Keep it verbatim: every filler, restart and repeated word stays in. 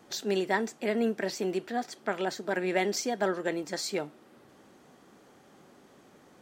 Els militants eren imprescindibles per la supervivència de l'organització.